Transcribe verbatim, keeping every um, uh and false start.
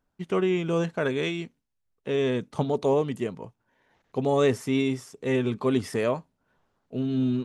History lo descargué y eh, tomó todo mi tiempo. Como decís, el Coliseo, un,